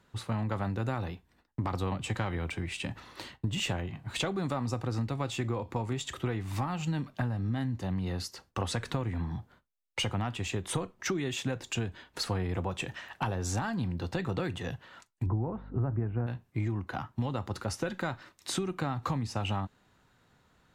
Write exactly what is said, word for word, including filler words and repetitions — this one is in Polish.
swoją gawędę dalej. Bardzo ciekawie oczywiście. Dzisiaj chciałbym wam zaprezentować jego opowieść, której ważnym elementem jest prosektorium. Przekonacie się, co czuje śledczy w swojej robocie. Ale zanim do tego dojdzie, głos zabierze Julka, młoda podcasterka, córka komisarza